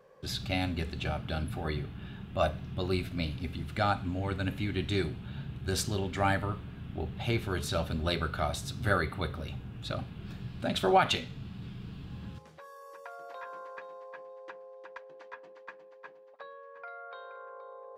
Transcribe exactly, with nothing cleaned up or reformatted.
This can get the job done for you. But believe me, if you've got more than a few to do, this little driver will pay for itself in labor costs very quickly. So, thanks for watching.